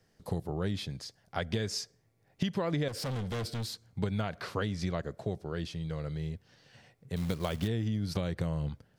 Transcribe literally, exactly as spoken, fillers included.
corporations. I guess he probably has some investors, but not crazy like a corporation. You know what I mean? And but like, yeah, he was like, um,